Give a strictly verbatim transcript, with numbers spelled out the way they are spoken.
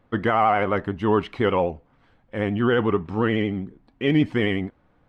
a guy like a George Kittle, and you're able to bring anything